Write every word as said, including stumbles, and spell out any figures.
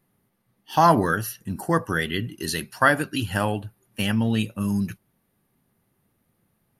Haworth, Incorporated is a privately held, family-owned